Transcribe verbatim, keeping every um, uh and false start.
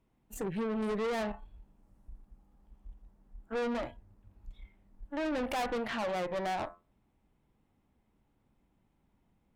สือพิมพ์มีเรื่องรู้ไหมเรื่องนั้นกลายเป็นข่าวใหญ่ไปแล้ว